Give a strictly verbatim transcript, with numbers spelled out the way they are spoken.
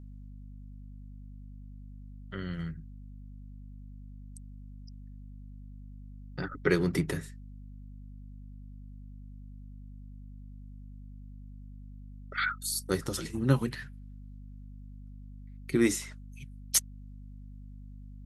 Mm, ah, preguntitas. Pues, no está saliendo una buena. ¿Qué dice?